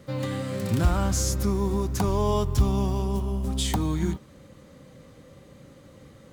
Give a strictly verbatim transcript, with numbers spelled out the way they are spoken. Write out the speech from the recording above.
Нас тут оточують